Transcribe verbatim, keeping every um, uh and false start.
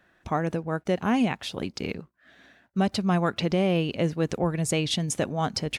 part of the work that I actually do. Much of my work today is with organizations that want to